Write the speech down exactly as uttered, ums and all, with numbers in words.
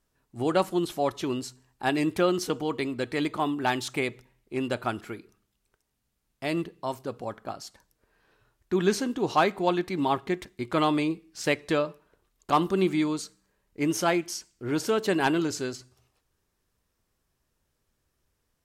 Vodafone's fortunes and in turn supporting the telecom landscape in the country. End of the podcast. To listen to high quality market, economy, sector, company views, insights, research and analysis,